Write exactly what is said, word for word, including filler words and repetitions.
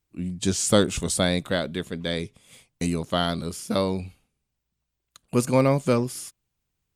You just search for Same Crap Different Day and you'll find us. So what's going on, fellas?